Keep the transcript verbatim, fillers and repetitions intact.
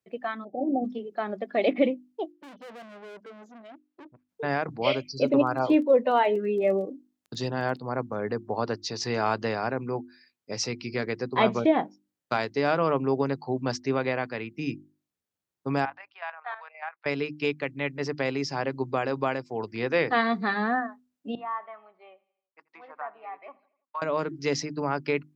के कान होते हैं, मंकी के कान होते हैं खड़े-खड़े। वीडियो बने हुए तुम उसमें। ना यार बहुत अच्छे से इतनी तुम्हारा अच्छी फ़ोटो आई हुई है वो। मुझे ना यार तुम्हारा बर्थडे बहुत अच्छे से याद है यार, हम लोग ऐसे कि क्या कहते हैं तुम्हारा बर्थडे अच्छा। आए थे यार और हम लोगों ने खूब मस्ती वगैरह करी थी। तुम्हें याद है कि यार हम हाँ। लोगों ने यार पहले ही केक कटने-वटने से पहले ही सारे गुब्बारे-वुब्बारे फोड़ दिए थे। हाँ, हाँ। याद है मुझे। कितनी मुझे सब शैतानी याद है। और और जैसे ही तुम वहाँ केक